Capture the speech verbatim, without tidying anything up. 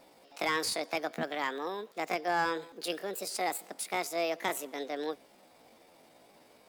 transzy tego programu. Dlatego dziękując jeszcze raz, to przy każdej okazji będę mówił